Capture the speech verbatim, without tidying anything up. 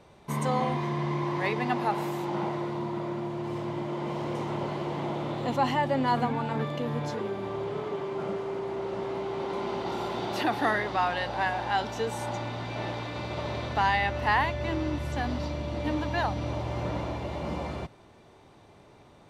Still raving a puff. If I had another one, I would give it to you. Don't worry about it. I, I'll just buy a pack and send him the bill.